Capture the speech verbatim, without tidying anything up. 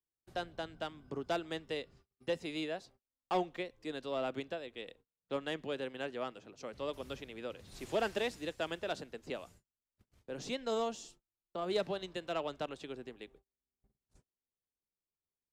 tan, tan, tan brutalmente decididas, aunque tiene toda la pinta de que Cloud nueve puede terminar llevándoselo, sobre todo con dos inhibidores. Si fueran tres, directamente la sentenciaba. Pero siendo dos, todavía pueden intentar aguantar los chicos de Team Liquid.